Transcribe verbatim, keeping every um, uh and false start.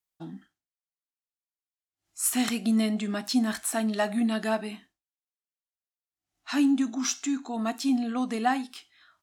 Zer eginen du matin hartzain laguna gabe? Hain du gustuko matin lo delaik,